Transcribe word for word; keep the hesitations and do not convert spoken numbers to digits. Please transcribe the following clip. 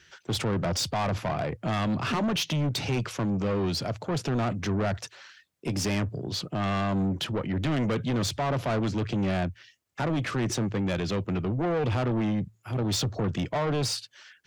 the story about Spotify. Um, how much do you take from those? Of course, they're not direct examples um, to what you're doing, but you know, Spotify was looking at how do we create something that is open to the world? How do we how do we support the artist?